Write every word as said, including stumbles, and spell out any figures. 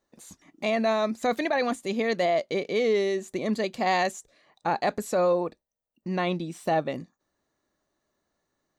And um, so if anybody wants to hear that, it is the M J Cast uh, episode ninety-seven.